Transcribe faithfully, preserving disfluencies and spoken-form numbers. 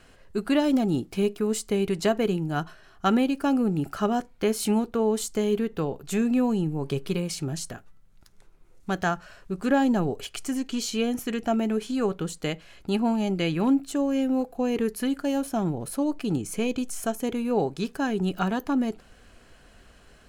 ウクライナに提供しているジャベリンがアメリカ軍に代わって仕事をしていると従業員を激励しました。また、ウクライナを引き続き支援するための費用として、日本円でよんちょうえんを超える追加予算を早期に成立させるよう議会に改め